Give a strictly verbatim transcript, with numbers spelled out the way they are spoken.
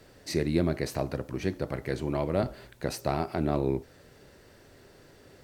Seria amb aquest altre projecte, perquè és una obra que està en el